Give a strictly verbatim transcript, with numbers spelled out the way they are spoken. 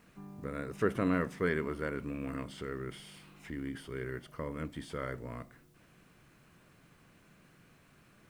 But uh, the first time I ever played it was at his memorial service a few weeks later. It's called Empty Sidewalk.